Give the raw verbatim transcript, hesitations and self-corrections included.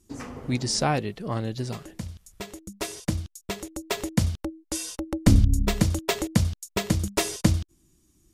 we decided on a design.